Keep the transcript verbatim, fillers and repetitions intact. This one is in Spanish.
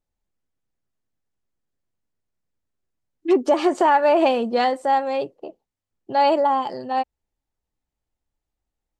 Ya sabes, ya sabéis que no es la, no